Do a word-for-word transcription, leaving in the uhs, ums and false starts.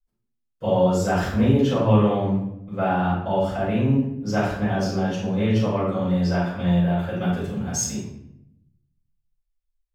با زخمه چهارم و آخرین زخمه از مجموعه چهارگانه زخمه در خدمتتون هستیم.